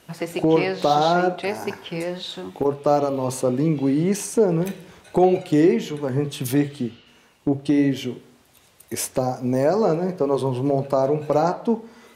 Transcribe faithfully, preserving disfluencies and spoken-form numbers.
Nossa, esse cortar, queijo, gente, esse queijo. Cortar a nossa linguiça, né? Com o queijo, a gente vê que o queijo está nela, né? Então nós vamos montar um prato